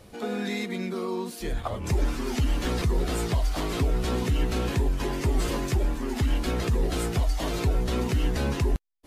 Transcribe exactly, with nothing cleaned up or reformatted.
Believe in ghosts, yeah. I don't believe in ghosts. I don't believe in ghosts. I don't believe in ghosts. I don't believe in ghosts.